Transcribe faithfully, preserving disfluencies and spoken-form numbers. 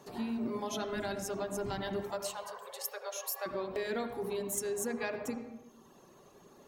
Możemy realizować zadania do dwa tysiące dwudziestego szóstego roku, więc zegar ty